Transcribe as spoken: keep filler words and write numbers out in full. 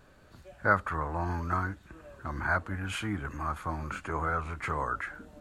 After a long night, I'm happy to see that my phone still has a charge.